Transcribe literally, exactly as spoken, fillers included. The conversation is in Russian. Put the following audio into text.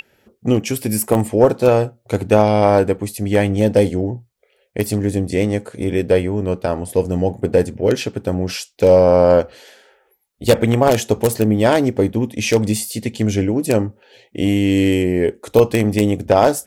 ну, чувство дискомфорта, когда, допустим, я не даю этим людям денег или даю, но там условно мог бы дать больше, потому что я понимаю, что после меня они пойдут еще к десяти таким же людям, и кто-то им денег даст,